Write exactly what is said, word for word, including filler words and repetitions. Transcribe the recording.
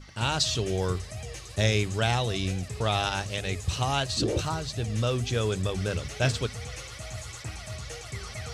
eyesore, a rallying cry, and a pod, some positive mojo and momentum. That's what